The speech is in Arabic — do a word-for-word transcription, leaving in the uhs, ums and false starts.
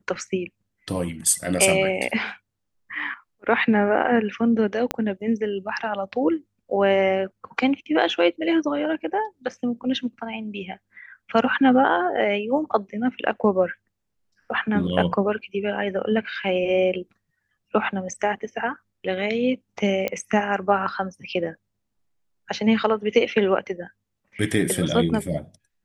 بالتفصيل. طيب انا سامعك. آه رحنا بقى الفندق ده وكنا بننزل البحر على طول، و- وكان في بقى شوية ملاهي صغيرة كده بس ما كناش مقتنعين بيها. فروحنا بقى آه، يوم قضيناه في الأكوا بارك. رحنا الله. الأكوا بارك دي بقى عايزة أقول لك خيال. رحنا من الساعة تسعة لغاية آه، الساعة أربعة خمسة كده، عشان هي خلاص بتقفل الوقت ده. بتقفل، ايوه اتبسطنا. فعلا.